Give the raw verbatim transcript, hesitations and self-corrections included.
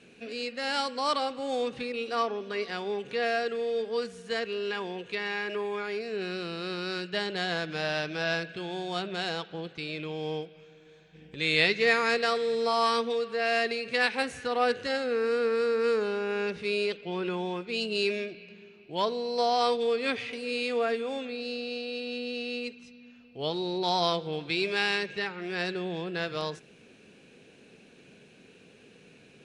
إذا ضربوا في الأرض أو كانوا غزا لو كانوا عندنا ما ماتوا وما قتلوا ليجعل الله ذلك حسرة في قلوبهم والله يحيي ويميت والله بما تعملون بصير.